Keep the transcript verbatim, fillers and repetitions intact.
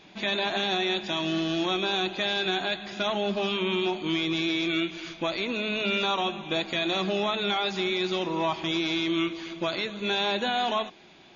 لآية وما كان أكثرهم مؤمنين وإن ربك لهو العزيز الرحيم. وإذ نادى رب